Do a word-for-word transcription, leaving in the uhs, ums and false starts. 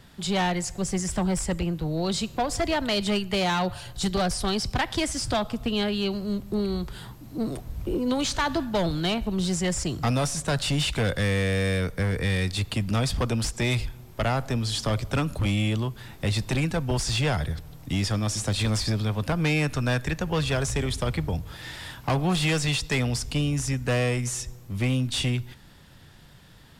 diárias que vocês estão recebendo hoje? Qual seria a média ideal de doações para que esse estoque tenha aí um, um, um, num estado bom, né? Vamos dizer assim. A nossa estatística é, é, é de que nós podemos ter, para termos estoque tranquilo, é de trinta bolsas diárias. Isso é a nossa estatística, nós fizemos um levantamento, né? trinta bolsas diárias seria um estoque bom. Alguns dias a gente tem uns quinze, dez, vinte...